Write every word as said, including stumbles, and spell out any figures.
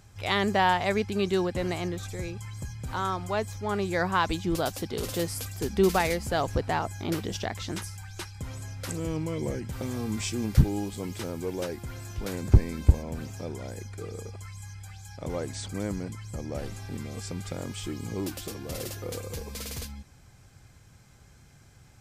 and uh, everything you do within the industry, um, what's one of your hobbies you love to do, just to do by yourself without any distractions? Um, I like um, shooting pool sometimes. I like playing ping pong. I like uh, I like swimming. I like, you know, sometimes shooting hoops. I like uh,